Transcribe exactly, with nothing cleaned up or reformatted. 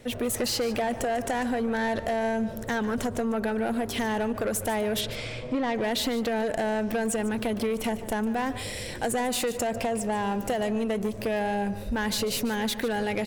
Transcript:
Most büszkeséggel tölt el, hogy már uh, elmondhatom magamról, hogy három korosztályos világversenyről uh, bronzérmeket gyűjthettem be. Az elsőtől kezdve tényleg mindegyik uh, más és más különleges